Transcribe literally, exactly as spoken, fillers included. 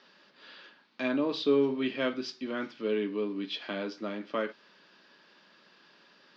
And also we have this event variable which has line five